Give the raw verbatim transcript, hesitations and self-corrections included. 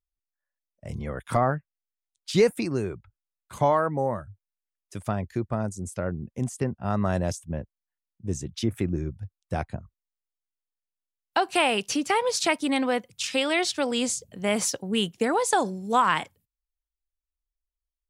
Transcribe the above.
and your car. Jiffy Lube, car more. To find coupons and start an instant online estimate, visit jiffy lube dot com. Okay, Tea Time is checking in with trailers released this week. There was a lot.